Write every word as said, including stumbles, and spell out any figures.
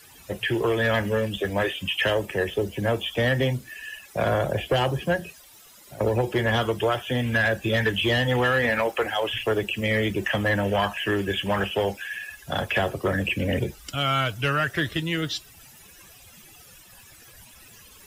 have two early on rooms and licensed childcare. So it's an outstanding uh, establishment. Uh, we're hoping to have a blessing at the end of January, an open house for the community to come in and walk through this wonderful uh, Catholic learning community. Uh, Director, can you explain?